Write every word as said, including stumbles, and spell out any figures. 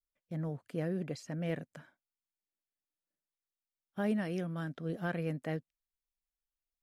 ja nuuhkia yhdessä merta. Aina ilmaantui arjen täyttä